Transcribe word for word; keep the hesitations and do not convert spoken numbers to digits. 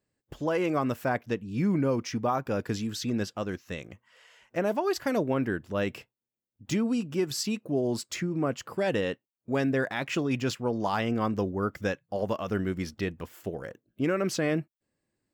playing on the fact that you know Chewbacca because you've seen this other thing. And I've always kind of wondered, like, do we give sequels too much credit when they're actually just relying on the work that all the other movies did before it? You know what I'm saying?